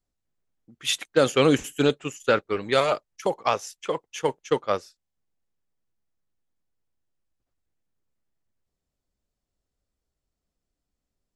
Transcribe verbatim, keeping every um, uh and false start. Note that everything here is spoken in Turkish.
Piştikten sonra üstüne tuz serpiyorum. Ya çok az, çok çok çok az.